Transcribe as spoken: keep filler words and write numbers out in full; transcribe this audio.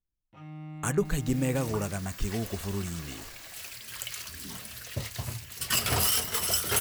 Andũ kaingĩ megagũraga na kĩ gũkũ bũrũri-inĩ.